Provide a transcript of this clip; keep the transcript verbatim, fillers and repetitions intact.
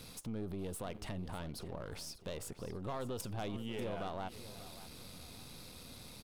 this movie is like ten times worse, basically, regardless of how you yeah. feel about Last